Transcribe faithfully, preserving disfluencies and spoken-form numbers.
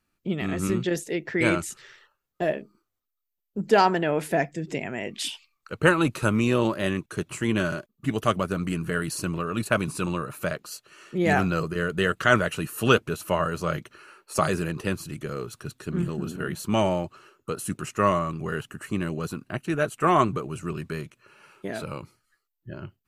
you know, mm-hmm. so just it creates yeah. a domino effect of damage. Apparently Camille and Katrina, people talk about them being very similar, or at least having similar effects, yeah. even though they're they're kind of actually flipped as far as like size and intensity goes, because Camille mm-hmm. was very small but super strong, whereas Katrina wasn't actually that strong but was really big. Yeah. So, yeah.